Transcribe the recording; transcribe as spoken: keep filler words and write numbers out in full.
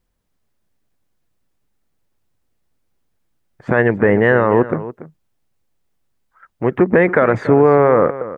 Saindo bem, né, na luta. Muito bem, cara. Sua